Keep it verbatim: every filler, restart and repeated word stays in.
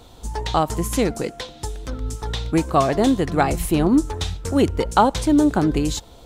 of the circuit, recording the dry film with the optimum condition